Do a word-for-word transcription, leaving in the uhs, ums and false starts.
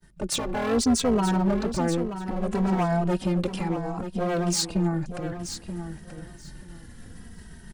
But Sir Bors and Sir Lionel departed, and within a while they came to Camelot, where was King Arthur.